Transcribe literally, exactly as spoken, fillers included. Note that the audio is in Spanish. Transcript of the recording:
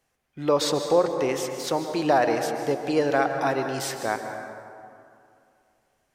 Los soportes son pilares de piedra arenisca.